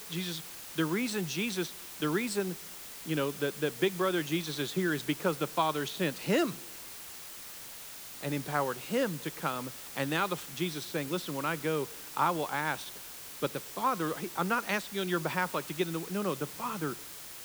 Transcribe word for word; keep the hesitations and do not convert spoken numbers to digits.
Jesus, the reason Jesus, the reason, you know, that, that big brother Jesus is here is because the Father sent him and empowered him to come. And now the, Jesus is saying, listen, when I go, I will ask. But the Father, I'm not asking on your behalf like to get in the, no, no, the Father